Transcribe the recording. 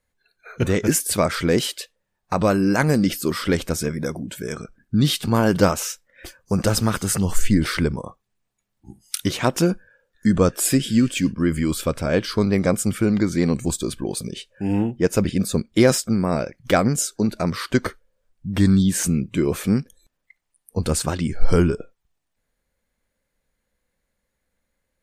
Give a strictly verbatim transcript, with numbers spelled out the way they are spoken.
Der ist zwar schlecht, aber lange nicht so schlecht, dass er wieder gut wäre. Nicht mal das. Und das macht es noch viel schlimmer. Ich hatte über zig YouTube-Reviews verteilt schon den ganzen Film gesehen und wusste es bloß nicht. Mhm. Jetzt habe ich ihn zum ersten Mal ganz und am Stück genießen dürfen. Und das war die Hölle.